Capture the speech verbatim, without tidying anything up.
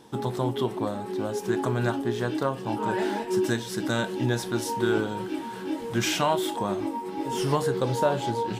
De ton temps autour, quoi. Tu vois, c'était comme un arpégiateur, donc euh, c'était c'était une espèce de, de chance, quoi. Souvent c'est comme ça, je,